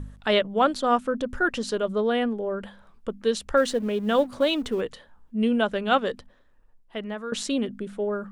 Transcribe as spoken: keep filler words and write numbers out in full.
I at once offered to purchase it of the landlord, but this person made no claim to it, knew nothing of it, had never seen it before.